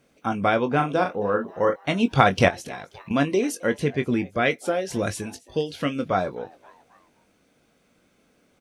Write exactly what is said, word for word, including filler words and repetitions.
on Bible Gum dot org or any podcast app. Mondays are typically bite-sized lessons pulled from the Bible.